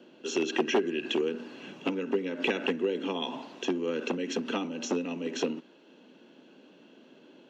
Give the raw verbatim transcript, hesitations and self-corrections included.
has contributed to it. I'm going to bring up Captain Greg Hall to uh, to make some comments, and then I'll make some.